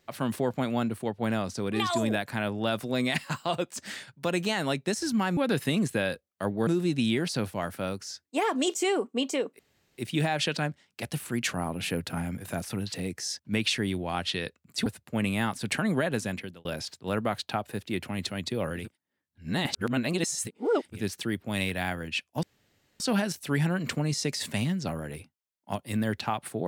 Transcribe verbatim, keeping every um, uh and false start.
from four point one to four point oh. So it is no. doing that kind of leveling out. But again, like this is my other things that are worth movie of the year so far, folks. Yeah, me too. Me too. If you have Showtime, get the free trial to Showtime if that's what it takes. Make sure you watch it. It's worth pointing out. So Turning Red has entered the list. The Letterboxd top fifty of twenty twenty-two already. Nice. With its three point eight average. Also has three hundred twenty-six fans already in their top four.